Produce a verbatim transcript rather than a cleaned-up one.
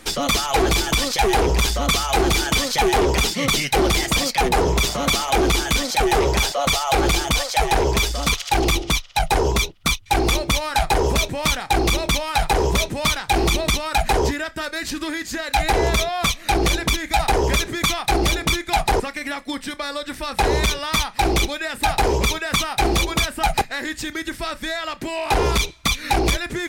Só balada na xereca, só balada na xereca. De todas essas caras, só balada na xereca, só balada na xereca. Vambora, vambora, vambora, vambora, vambora. Diretamente do Rio de Janeiro. Ele pica, ele pica, ele pica. Só quem já curtiu bailão de favela. Vamos nessa, vamos nessa, vamos nessa. É ritmo de favela, porra. Ele pica.